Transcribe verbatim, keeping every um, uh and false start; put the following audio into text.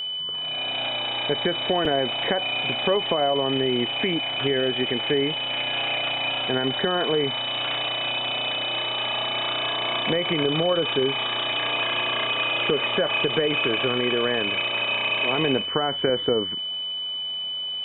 At this point, I've cut the profile on the feet here, as you can see, and I'm currently making the mortises to accept the bases on either end. Well, I'm in the process of